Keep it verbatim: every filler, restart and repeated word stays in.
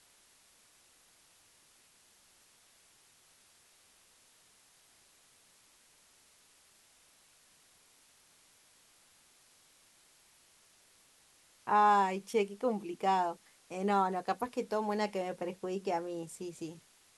Ay, che, qué complicado. Eh, no, no, capaz que tomo una que me perjudique a mí, sí, sí.